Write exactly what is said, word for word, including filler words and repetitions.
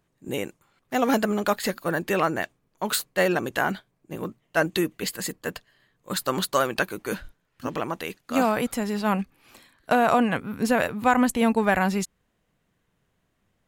Niin meillä on vähän tämmöinen kaksijakoinen tilanne. Onko teillä mitään niin kuin tämän tyyppistä sitten, että olisi tuommoista toimintakykyproblematiikkaa? Joo, itse asiassa on. Ö, on se varmasti jonkun verran siis